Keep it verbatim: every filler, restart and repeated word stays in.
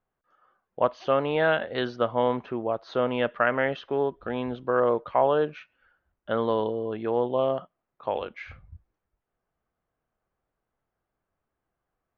Watsonia is the home to Watsonia Primary School, Greensboro College, and Loyola College.